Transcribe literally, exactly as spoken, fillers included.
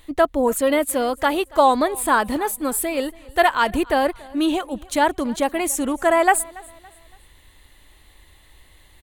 पर्यंत पोहोचण्याचं काही कॉमन साधनच नसेल तर आधी तर मी हे उपचार तुमच्याकडे सुरू करायलाच